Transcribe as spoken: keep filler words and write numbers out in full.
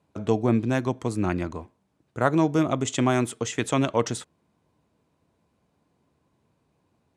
dogłębnego poznania Go. Pragnąłbym, abyście mając oświecone oczy